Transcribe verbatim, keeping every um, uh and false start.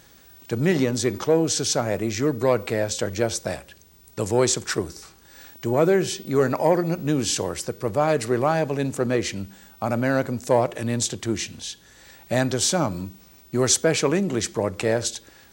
To millions in closed societies, your broadcasts are just that, the voice of truth. To others, you're an alternate news source that provides reliable information on American thought and institutions. And to some, your special English broadcasts